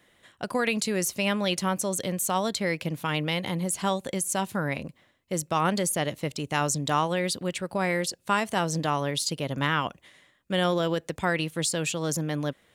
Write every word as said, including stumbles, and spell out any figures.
According to his family, Tonsil's in solitary confinement and his health is suffering. His bond is set at fifty thousand dollars, which requires five thousand dollars to get him out. Manola with the Party for Socialism and Liberty